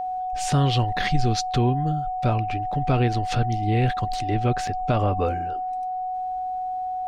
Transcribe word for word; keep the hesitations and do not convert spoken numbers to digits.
Saint Jean Chrysostome parle d'une comparaison familière quand il évoque cette parabole.